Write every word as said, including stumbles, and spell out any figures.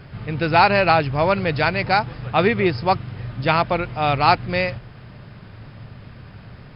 इंतजार है राजभवन में जाने का। अभी भी इस वक्त जहां पर रात में